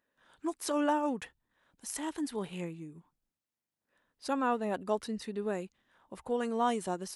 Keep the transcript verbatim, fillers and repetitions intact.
"Not so loud! The servants will hear you." Somehow they had got into the way of calling Liza the